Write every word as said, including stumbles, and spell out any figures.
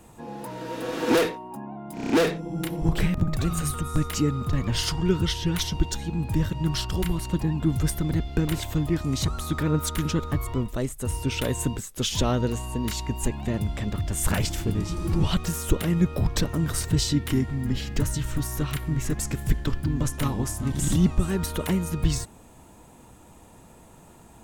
Nee. Nee. Okay, Punkt eins hast du bei dir in deiner Schule Recherche betrieben während einem Stromausfall, denn du wirst damit erbärmlich verlieren. Ich habe sogar einen Screenshot als Beweis, dass du scheiße bist. Doch schade, dass der nicht gezeigt werden kann, doch das reicht für dich. Du hattest so eine gute Angriffsfläche gegen mich, dass die Flüsse hatten mich selbst gefickt, doch du machst daraus nichts. Lieber reimst du eins, du bist